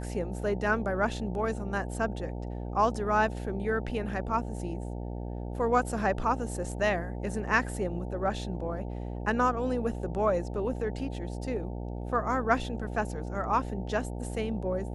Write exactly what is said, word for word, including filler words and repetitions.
axioms laid down by Russian boys on that subject, all derived from European hypotheses. For what's a hypothesis there is an axiom with the Russian boy, and not only with the boys but with their teachers too. For our Russian professors are often just the same boys